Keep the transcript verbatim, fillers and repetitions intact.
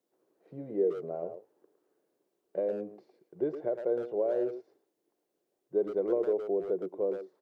few years now. And this happens whilst there is a lot of water, because